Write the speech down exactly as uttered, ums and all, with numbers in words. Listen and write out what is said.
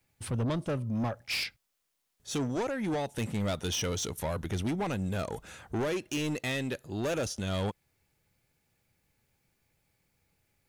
for the month of March. So what are you all thinking about this show so far? Because we want to know. Write in and let us know.